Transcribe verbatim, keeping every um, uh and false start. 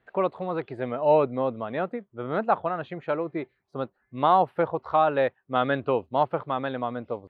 את כל התחום הזה כי זה מאוד מאוד מעניין אותי, ובאמת לאחרונה אנשים שאלו אותי, זאת אומרת, מה הופך אותך למאמן טוב? מה הופך מאמן למאמן טוב?